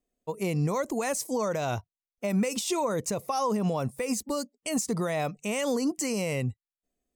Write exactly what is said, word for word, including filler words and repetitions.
in Northwest Florida. And make sure to follow him on Facebook, Instagram, and LinkedIn.